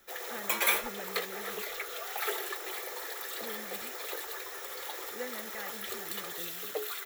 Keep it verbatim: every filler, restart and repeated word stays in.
อ่านหนังสือพิมพ์วันนี้เลยดูไหมเรื่องนั้นกลายเป็นข่าวใหญ่ไปแล้ว